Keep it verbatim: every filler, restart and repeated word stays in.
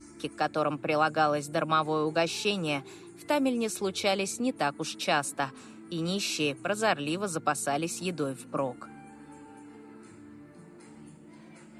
к которым прилагалось дармовое угощение, в Тамельне случались не так уж часто, и нищие прозорливо запасались едой впрок.